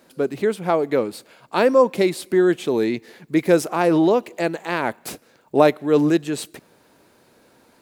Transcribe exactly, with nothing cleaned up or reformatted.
But here's how it goes. I'm okay spiritually because I look and act like religious people.